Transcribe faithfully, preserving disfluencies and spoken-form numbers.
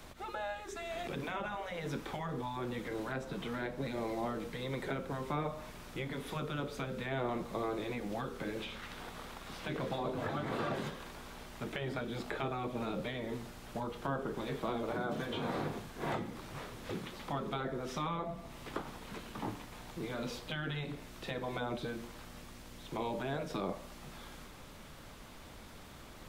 Amazing! But not only is it portable and you can rest it directly on a large beam and cut a profile, you can flip it upside down on any workbench. Stick a block of wood across the piece I just cut off of that beam. Works perfectly, five and a half inches. Support the back of the saw. You got a sturdy, table-mounted, small bandsaw.